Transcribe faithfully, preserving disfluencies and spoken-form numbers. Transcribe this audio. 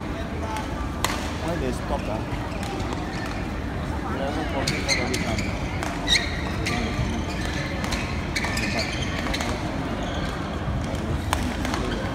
Why they stop that? eleven forty already come.